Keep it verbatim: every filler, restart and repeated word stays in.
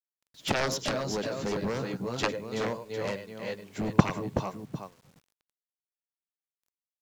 Charles Edward Faber, Jack Neo, and Andrew Pang.